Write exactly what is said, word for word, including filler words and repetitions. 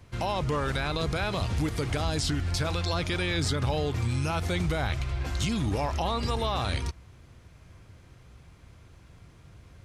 Auburn, Alabama, with the guys who tell it like it is and hold nothing back. You are on the line.